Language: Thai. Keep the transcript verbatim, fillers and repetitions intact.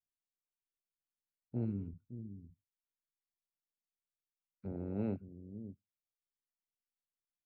อืมอืมอืม